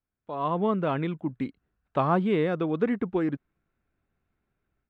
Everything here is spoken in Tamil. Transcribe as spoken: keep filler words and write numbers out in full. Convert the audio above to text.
பாவம் அந்த அணில் குட்டி. தாயே அத உதறிட்டு போயிருச்சு.